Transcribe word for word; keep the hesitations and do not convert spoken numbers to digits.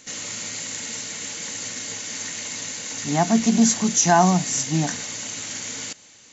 Я по тебе скучала, сбер.